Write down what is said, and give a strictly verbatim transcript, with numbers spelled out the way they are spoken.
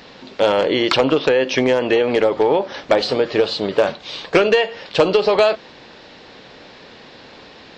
이 전도서의 중요한 내용이라고 말씀을 드렸습니다. 그런데 전도서가